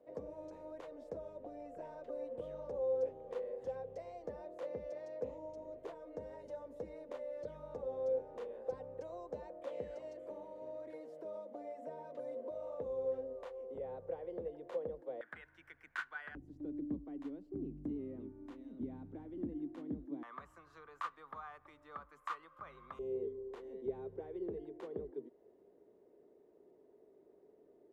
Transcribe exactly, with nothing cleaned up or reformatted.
Курим, чтобы забыть боль. Забей на все, утром найдем себе роль. Подруга Кейс курит, чтобы забыть боль. Я правильно ли понял твои предки, как и ты, боятся, что ты попадешь нигде? Я правильно ли понял твои мессенджеры забивают идиоты с целью пойми? Я правильно ли понял ты?